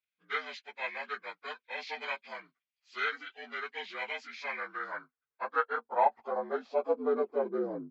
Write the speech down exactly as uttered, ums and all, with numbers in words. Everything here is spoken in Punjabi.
ਦੇ ਹਸਪਤਾਲਾਂ ਦੇ ਡਾਕਟਰ ਅਸਮਰੱਥ ਹਨ। ਫਿਰ ਵੀ ਉਹ ਮੇਰੇ ਤੋਂ ਜ਼ਿਆਦਾ ਫੀਸਾਂ ਲੈਂਦੇ ਹਨ ਅਤੇ ਇਹ ਪ੍ਰਾਪਤ ਕਰਨ ਲਈ ਸਖਤ ਮਿਹਨਤ ਕਰਦੇ ਹਨ।